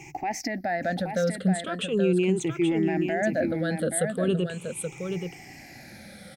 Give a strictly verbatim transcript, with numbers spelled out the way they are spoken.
requested by a bunch of those construction unions, if you remember, the, the ones that supported the ones that supported the